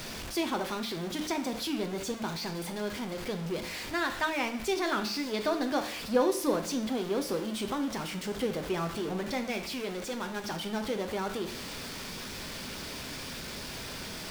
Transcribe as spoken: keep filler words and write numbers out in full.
最好的方式，我们就站在巨人的肩膀上，你才能够看得更远。那当然，健身老师也都能够有所进退，有所依据，帮你找寻出对的标的。我们站在巨人的肩膀上，找寻到对的标的。